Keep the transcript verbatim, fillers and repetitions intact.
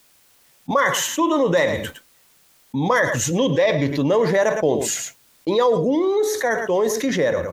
Marcos, tudo no débito. Marcos, no débito não gera pontos. Em alguns cartões que geram.